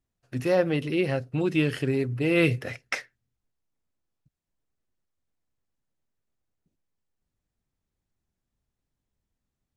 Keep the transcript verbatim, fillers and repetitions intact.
بتعمل ايه؟ هتموت يخرب بيتك.